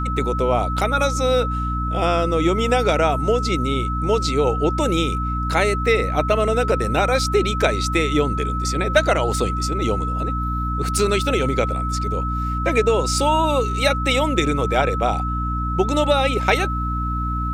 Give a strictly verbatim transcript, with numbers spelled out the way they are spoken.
ってことは必ずあの読みながら文字に文字を音に変えて頭の中で鳴らして理解して読んでるんですよね。だから遅いんですよね、読むのはね。普通の人の読み方なんですけど、だけどそうやって読んでるのであれば、僕の場合早く